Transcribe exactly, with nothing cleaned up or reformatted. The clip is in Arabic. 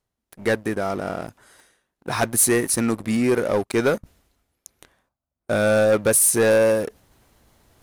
تجدد على لحد س- سنه كبير او كده. آه بس آه